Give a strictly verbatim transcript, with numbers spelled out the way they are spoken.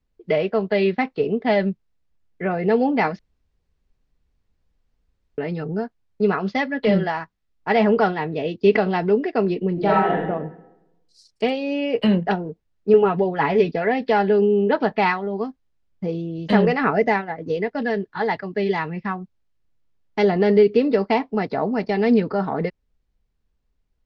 để công ty phát triển thêm, rồi nó muốn đào lợi nhuận á. Nhưng mà ông sếp nó kêu Ừ. là ở đây không cần làm vậy, chỉ cần làm đúng cái công việc mình cho là được rồi. Cái Ừ. ừ nhưng mà bù lại thì chỗ đó cho lương rất là cao luôn á. Thì xong Ừ. cái nó hỏi tao là vậy nó có nên ở lại công ty làm hay không, hay là nên đi kiếm chỗ khác mà chỗ mà cho nó nhiều cơ hội để